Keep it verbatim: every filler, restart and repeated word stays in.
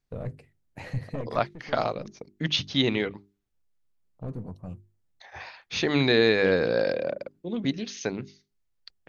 Bak. Allah kahretsin. üç iki yeniyorum. Hadi bakalım. Şimdi bunu bilirsin.